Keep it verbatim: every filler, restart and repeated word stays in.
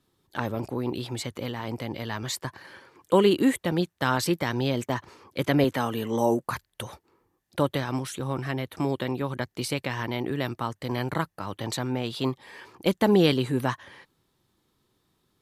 aivan kuin ihmiset eläinten elämästä, oli yhtä mittaa sitä mieltä, että meitä oli loukattu. Toteamus, johon hänet muuten johdatti sekä hänen ylenpalttinen rakkautensa meihin, että mielihyvä,